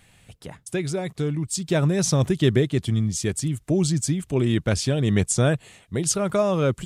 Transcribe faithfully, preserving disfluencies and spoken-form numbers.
C'est exact. L'outil Carnet Santé Québec est une initiative positive pour les patients et les médecins, mais il serait encore plus